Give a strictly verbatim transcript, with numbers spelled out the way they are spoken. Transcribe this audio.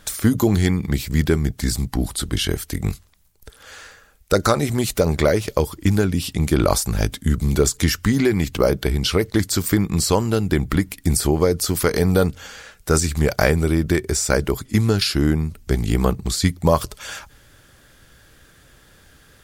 Fügung hin, mich wieder mit diesem Buch zu beschäftigen. Da kann ich mich dann gleich auch innerlich in Gelassenheit üben, das Gespiele nicht weiterhin schrecklich zu finden, sondern den Blick insoweit zu verändern, dass ich mir einrede, es sei doch immer schön, wenn jemand Musik macht,